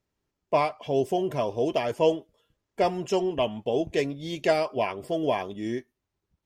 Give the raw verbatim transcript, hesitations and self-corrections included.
八號風球好大風，金鐘林寶徑依家橫風橫雨